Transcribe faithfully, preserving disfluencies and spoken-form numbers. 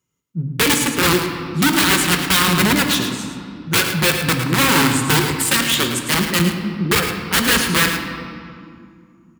Basically, you guys have found the niches, the, the, the grooves, the exceptions, and, and what I guess what